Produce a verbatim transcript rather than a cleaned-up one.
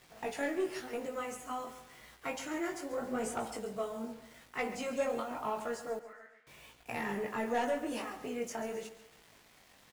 I try to be kind to myself. I try not to work myself to the bone. I do get a lot of offers for work, and I'd rather be happy to tell you the truth.